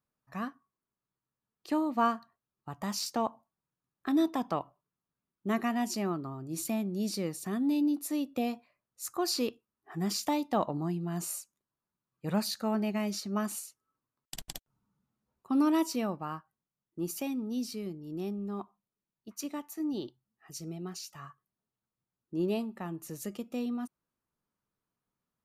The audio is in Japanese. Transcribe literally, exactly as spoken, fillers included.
が、今日は私とあなたとながラジオのにせんにじゅうさんねんについて少し話したいと思います。よろしくお願いします。このラジオはにせんにじゅうにねんのいちがつに始めました。にねんかん続けています。